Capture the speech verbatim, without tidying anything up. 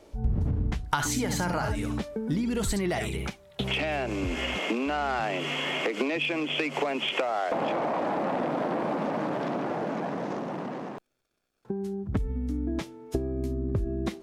Así es a Radio. Libros en el aire. ten, nueve, ignition sequence start.